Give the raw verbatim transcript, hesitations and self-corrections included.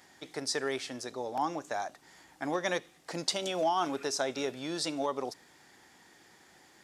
considerations that go along with that. And we're going to continue on with this idea of using orbital